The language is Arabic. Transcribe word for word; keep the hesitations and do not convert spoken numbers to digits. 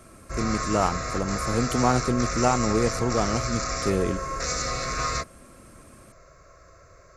كلمة لعن. فلما فهمتوا معنى كلمة لعن وهي الخروج عن رحمة